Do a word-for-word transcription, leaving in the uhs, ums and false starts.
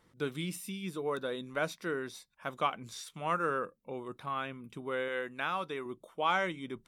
the V Cs or the investors have gotten smarter over time to where now they require you to